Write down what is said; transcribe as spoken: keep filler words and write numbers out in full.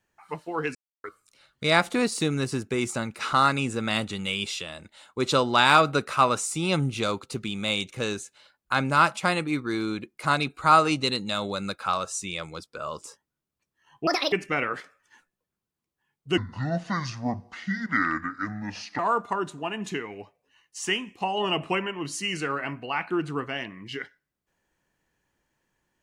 before his birth. We have to assume this is based on Connie's imagination, which allowed the Colosseum joke to be made, because I'm not trying to be rude. Connie probably didn't know when the Colosseum was built. Well, it gets better. The goof is repeated in the Star Parts one and two, Saint Paul, An Appointment with Caesar, and Blackguard's Revenge.